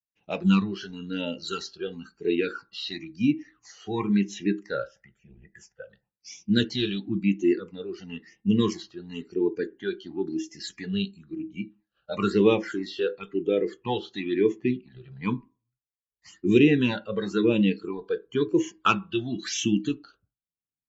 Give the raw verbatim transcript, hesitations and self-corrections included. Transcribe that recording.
Обнаружены на заостренных краях серьги в форме цветка с пятью лепестками. На теле убитой обнаружены множественные кровоподтеки в области спины и груди, образовавшиеся от ударов толстой веревкой или ремнем. Время образования кровоподтеков от двух суток